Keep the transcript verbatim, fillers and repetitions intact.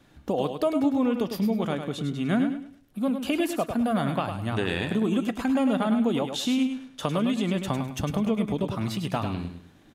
또 어떤 부분을 또 주목을 할 것인지는 이건 케이비에스가 판단하는 거 아니냐. 네. 그리고 이렇게 판단을 하는 거 역시 저널리즘의 전, 전통적인 보도 방식이다. 음.